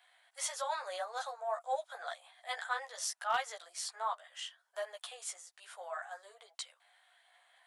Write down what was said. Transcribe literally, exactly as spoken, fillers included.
This is only a little more openly and undisguisedly snobbish than the cases before alluded to.